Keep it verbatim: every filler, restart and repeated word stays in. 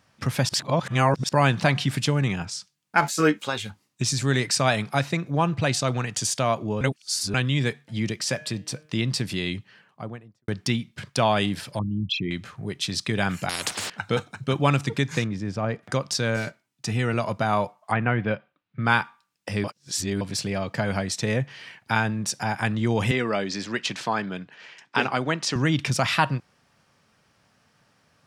Professor Brian, thank you for joining us. Absolute pleasure. This is really exciting. I think one place I wanted to start was, when I knew that you'd accepted the interview, I went into a deep dive on YouTube, which is good and bad. But but one of the good things is I got to to hear a lot about, I know that Matt, who is obviously our co-host here, and uh, and your heroes is Richard Feynman. And I went to read, because I hadn't